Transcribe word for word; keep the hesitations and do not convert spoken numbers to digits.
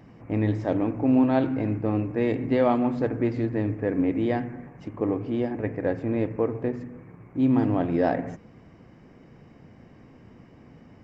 en el salón comunal, en donde llevamos servicios de enfermería, psicología, recreación y deportes y manualidades.